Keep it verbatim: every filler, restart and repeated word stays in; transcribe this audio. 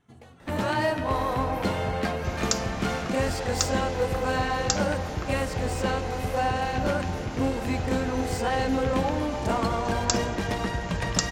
Vraiment, qu'est-ce que ça peut faire? Qu'est-ce que ça peut faire? Pourvu que l'on s'aime longtemps.